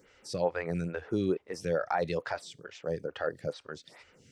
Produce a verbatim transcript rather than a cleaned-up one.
solving, and then the who is their ideal customers, right? Their target customers.